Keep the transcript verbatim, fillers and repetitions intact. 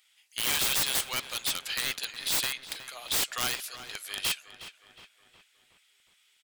He uses his weapons of hate and deceit to cause strife and division.